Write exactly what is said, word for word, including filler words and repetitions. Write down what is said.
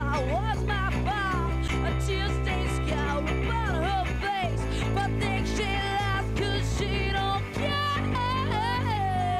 was my fault. A tear stained scowl upon her face, but think she laughs 'cause she don't care.